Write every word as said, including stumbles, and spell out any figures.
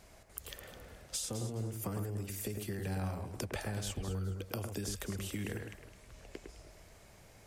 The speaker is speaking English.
Someone finally figured out the password of this computer.